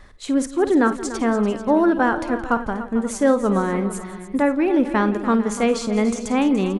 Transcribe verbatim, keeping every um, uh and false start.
She was good enough to tell me all about her papa and the silver mines, and I really found the conversation entertaining.